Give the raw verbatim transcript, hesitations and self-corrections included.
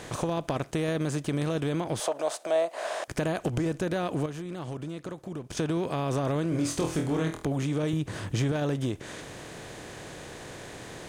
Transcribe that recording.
Taková partie mezi těmihle dvěma osobnostmi, které obě teda uvažují na hodně kroků dopředu a zároveň místo figurek používají živé lidi.